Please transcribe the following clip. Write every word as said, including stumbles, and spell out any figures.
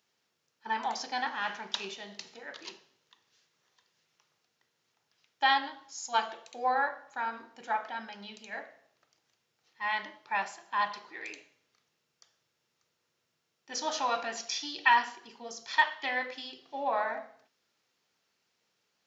And I'm also going to add truncation to therapy. Then select or from the drop-down menu here and press Add to Query. This will show up as T S equals pet therapy or